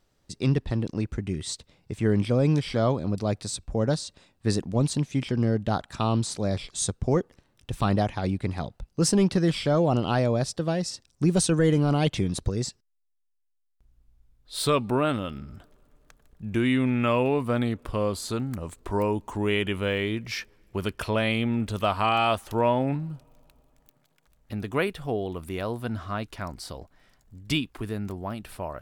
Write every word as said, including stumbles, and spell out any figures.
is independently produced. If you're enjoying the show and would like to support us, visit onceandfuturenerd.com slash support to find out how you can help. Listening to this show on an iOS device? Leave us a rating on iTunes, please. Sir Brennan, do you know of any person of procreative age with a claim to the High Throne? In the great hall of the Elven High Council, deep within the White Forest,